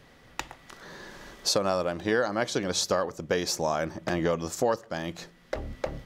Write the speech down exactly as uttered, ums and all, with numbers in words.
So now that I'm here, I'm actually going to start with the bass line and go to the fourth bank